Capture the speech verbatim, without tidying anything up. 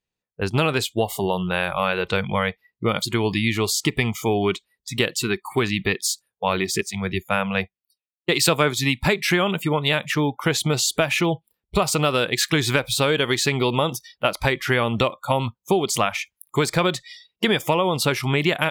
There's none of this waffle on there either, don't worry. You won't have to do all the usual skipping forward to get to the quizzy bits while you're sitting with your family. Get yourself over to the Patreon if you want the actual Christmas special, plus another exclusive episode every single month. That's patreon.com forward slash quiz cupboard. Give me a follow on social media at